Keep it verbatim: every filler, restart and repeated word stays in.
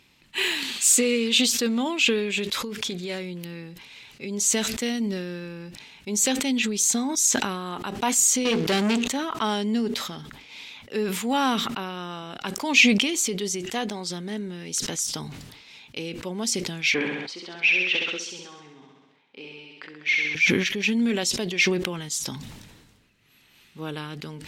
C'est justement, je, je trouve qu'il y a une, une, certaine, une certaine jouissance à, à passer d'un état à un autre, euh, voire à, à conjuguer ces deux états dans un même espace-temps. Et pour moi, c'est un jeu. C'est un jeu que j'apprécie énormément et que je, je, que je ne me lasse pas de jouer pour l'instant. Voilà, donc